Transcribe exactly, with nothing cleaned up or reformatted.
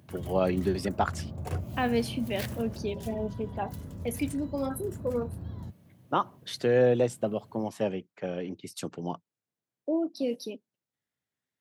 pour, heu, une deuxième partie. Ah beh, super, OK, bah, on fait ça. Est-ce que tu veux commencer ou je commence? Non, je te laisse d'abord commencer avec, heu, une question pour moi. OK, OK.